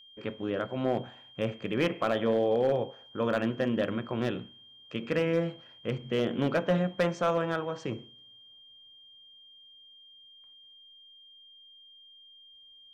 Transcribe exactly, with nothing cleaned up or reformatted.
que pudiera como escribir para yo lograr entenderme con él. ¿Qué crees? Este, ¿nunca te has pensado en algo así?